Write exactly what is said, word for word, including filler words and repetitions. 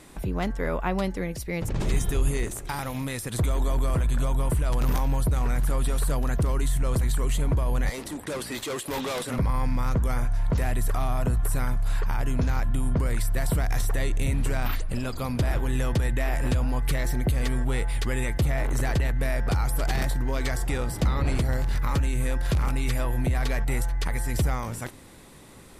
he went through. I went through an experience. It still hits. I don't miss. I just go, go, go like a go, go flow. And I'm almost done. And I told you so. When I throw these flows like it's Rochambeau. And I ain't too close. It's Joe Smoke goes. And I'm on my grind. That is all the time. I do not do breaks. That's right. I stay in dry. And look, I'm back with a little bit of that. And a little more cash than it came in with. Ready, that cat is out that bad. But I still ask you, the boy got skills. I don't need her. I don't need him. I don't need help with me. I got this. I can sing songs. I